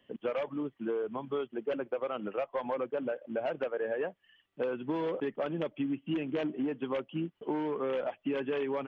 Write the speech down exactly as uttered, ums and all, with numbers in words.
جرابلوس لمنبوج لقال لك دفران الرقم ولا قال لهر دفره هيا زبو قانون بي في سي انقال هي جواكي واحتياجي وان